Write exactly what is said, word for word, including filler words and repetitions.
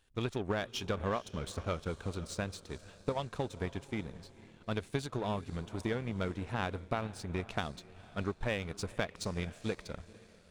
The little wretch had done her utmost to hurt her cousin's sensitive, though uncultivated feelings, and a physical argument was the only mode he had of balancing the account and repaying its effects on the inflictor.